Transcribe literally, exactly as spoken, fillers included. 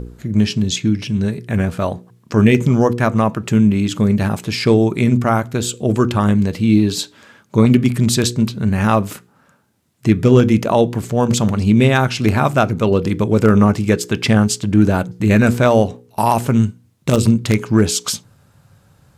recognition is huge in the N F L. For Nathan Rourke to have an opportunity, he's going to have to show in practice over time that he is going to be consistent and have the ability to outperform someone. He may actually have that ability, but whether or not he gets the chance to do that, the N F L often doesn't take risks.